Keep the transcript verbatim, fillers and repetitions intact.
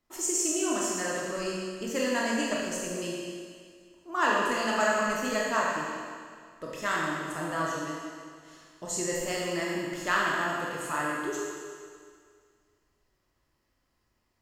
Άφησε σημείωμα σήμερα το πρωί. Ήθελε να με δει κάποια στιγμή. Μάλλον θέλει να παραπονεθεί για κάτι. Το πιάνο, φαντάζομαι. Όσοι δεν θέλουν να έχουν πιάνα πάνω από το κεφάλι τους,